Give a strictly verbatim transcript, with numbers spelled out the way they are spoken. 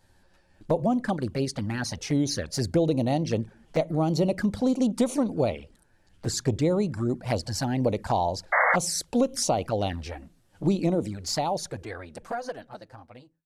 But one company based in Massachusetts is building an engine that runs in a completely different way. The Scuderi Group has designed what it calls a split-cycle engine. We interviewed Sal Scuderi, the president of the company.